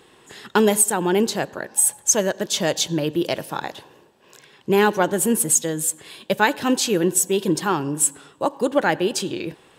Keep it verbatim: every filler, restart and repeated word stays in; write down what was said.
unless someone interprets so that the church may be edified. Now, brothers and sisters, if I come to you and speak in tongues, what good would I be to you?